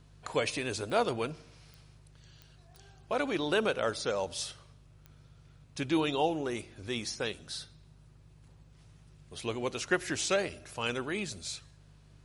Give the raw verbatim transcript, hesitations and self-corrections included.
Question is another one. Why do we limit ourselves to doing only these things? Let's look at what the Scripture's saying, find the reasons.